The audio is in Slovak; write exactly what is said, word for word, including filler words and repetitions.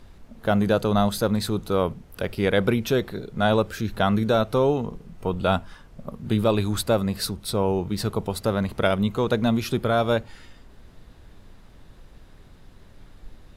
kandidátov na ústavný súd taký rebríček najlepších kandidátov podľa bývalých ústavných sudcov, vysoko postavených právnikov, tak nám vyšli práve